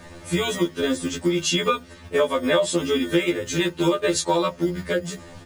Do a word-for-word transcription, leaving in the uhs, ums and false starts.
Fios no Trânsito de Curitiba é o Wagnelson de Oliveira, diretor da Escola Pública de